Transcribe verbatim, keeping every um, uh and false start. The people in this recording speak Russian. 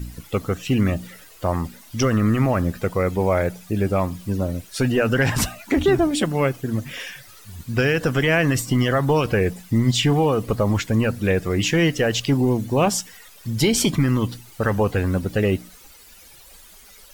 Только в фильме там Джонни Мнемоник такое бывает. Или там, не знаю, Судья Дред. Какие там еще бывают фильмы? Да это в реальности не работает. Ничего, потому что нет для этого. Еще эти очки Google Glass десять минут работали на батарейке.